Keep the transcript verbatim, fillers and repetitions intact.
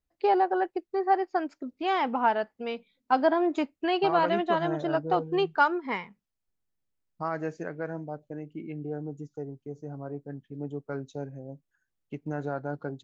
कि अलग अलग कितनी सारी संस्कृतियां हैं भारत में। अगर हम जितने के हाँ बारे वही में तो जाने, है। मुझे लगता है उतनी अगर कम है। हाँ जैसे अगर हम बात करें कि इंडिया में जिस तरीके से हमारी कंट्री में जो कल्चर है, कितना ज्यादा कल्चर